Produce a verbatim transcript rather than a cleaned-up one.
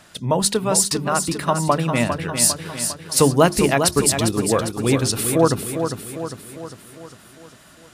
Most of us Most did of not us become did not money become managers. Money managers. So let the so experts let the do the work. The wave is affordable.